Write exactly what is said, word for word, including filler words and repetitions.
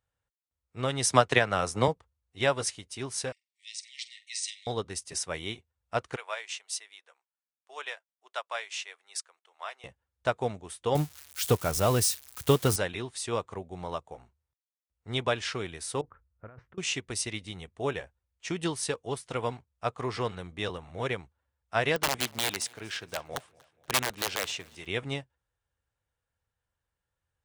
Но, несмотря на озноб, я восхитился, возможно, из-за молодости своей, открывающимся видом. Поле, утопающее в низком тумане, таком густом, что казалось, кто-то залил всю округу молоком. Небольшой лесок, растущий посередине поля, чудился островом, окруженным белым морем, а рядом виднелись крыши домов, принадлежащих деревне,